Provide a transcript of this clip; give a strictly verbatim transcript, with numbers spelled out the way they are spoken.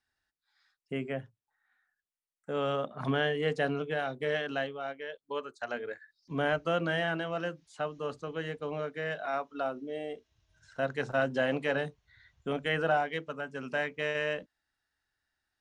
ठीक है। तो हमें ये चैनल के आगे लाइव आके बहुत अच्छा लग रहा है। मैं तो नए आने वाले सब दोस्तों को ये कहूँगा कि आप लाजमी सर के साथ ज्वाइन करें, क्योंकि इधर आगे पता चलता है कि